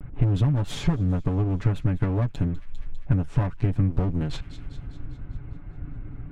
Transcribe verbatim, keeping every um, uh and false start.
He was almost certain that the little dressmaker loved him, and the thought gave him boldness.